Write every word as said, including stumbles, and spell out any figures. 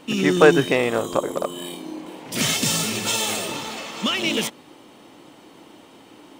If you play this game, you know what I'm talking about. My name is...